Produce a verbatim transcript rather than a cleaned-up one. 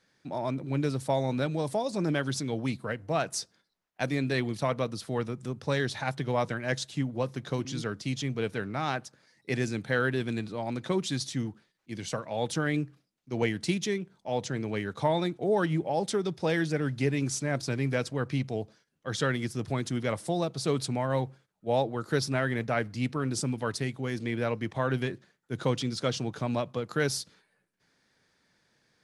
On when does it fall on them? Well, it falls on them every single week, right? But at the end of the day, we've talked about this before, the, the players have to go out there and execute what the coaches are teaching. But if they're not, it is imperative and it's on the coaches to either start altering the way you're teaching, altering the way you're calling, or you alter the players that are getting snaps. And I think that's where people are starting to get to the point too. We've got a full episode tomorrow, Walt, where Chris and I are going to dive deeper into some of our takeaways. Maybe that'll be part of it. The coaching discussion will come up. But Chris,